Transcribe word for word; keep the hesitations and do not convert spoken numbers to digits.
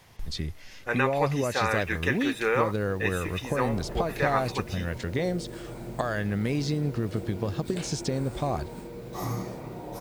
Un apprentissage de quelques heures est suffisant pour faire un prototype. Are an amazing group of people helping sustain the pod.